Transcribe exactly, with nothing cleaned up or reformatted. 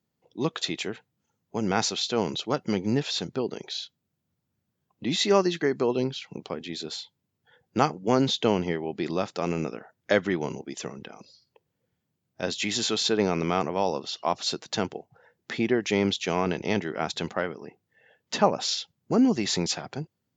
"Look, teacher, what massive stones, what magnificent buildings!" "Do you see all these great buildings?" replied Jesus. "Not one stone here will be left on another. Every one will be thrown down." As Jesus was sitting on the Mount of Olives opposite the temple, Peter, James, John, and Andrew asked him privately, "Tell us, when will these things happen?"